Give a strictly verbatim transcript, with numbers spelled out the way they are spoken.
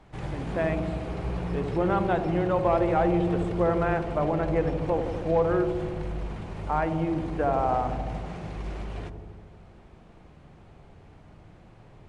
And thanks. Is when I'm not near nobody, I use the square mat, but when I get in close quarters, I use the